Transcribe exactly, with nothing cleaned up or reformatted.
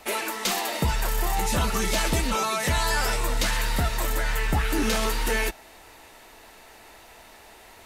전부야긴 뭐야 롯데